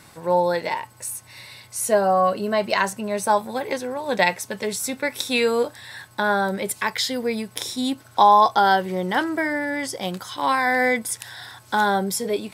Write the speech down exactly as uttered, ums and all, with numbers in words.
Rolodex. So you might be asking yourself, what is a Rolodex? But they're super cute. Um, it's actually where you keep all of your numbers and cards um, so that you